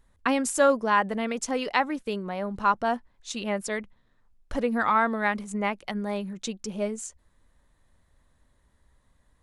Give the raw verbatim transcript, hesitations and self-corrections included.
"I am so glad that I may tell you everything, my own papa," she answered, putting her arm around his neck and laying her cheek to his.